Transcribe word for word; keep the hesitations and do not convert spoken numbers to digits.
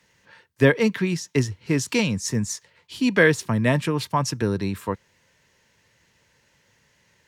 Their increase is his gain since he bears financial responsibility for